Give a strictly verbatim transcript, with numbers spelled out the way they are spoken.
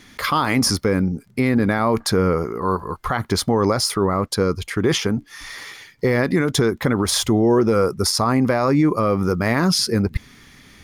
kinds has been in and out uh, or, or practiced more or less throughout uh, the tradition. And, you know, to kind of restore the, the sign value of the Mass and the